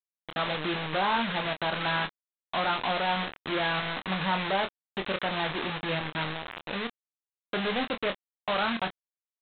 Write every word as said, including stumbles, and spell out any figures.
kamu bimbang hanya karena orang-orang yang menghambat pikirkan ngaji impian kamu. Ini tentunya setiap orang pasti